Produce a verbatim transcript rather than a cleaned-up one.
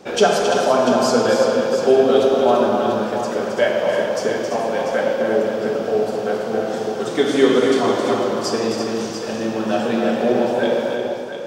Just to find them so that the ball goes behind them and they have to go back off that tip, off that back curve and hit the ball to the back wall, which gives you a bit of time to come to the tee, and then when they're hitting that ball off that